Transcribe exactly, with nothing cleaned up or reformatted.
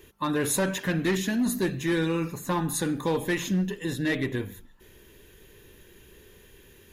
Under such conditions, the Joule-Thomson coefficient is negative.